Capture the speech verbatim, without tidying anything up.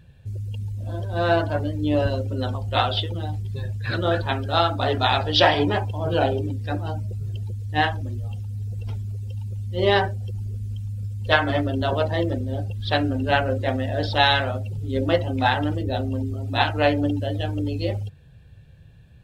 À, thằng nó nhờ mình làm học trò xíu nữa. Nó nói thằng đó bậy bạ phải rầy nó. Thôi rầy mình cảm ơn ha, mình rồi thế nha. Cha mẹ mình đâu có thấy mình nữa, sanh mình ra rồi cha mẹ ở xa rồi, giờ mấy thằng bạn nó mới gần mình, bạn rầy mình tại sao mình đi ghét.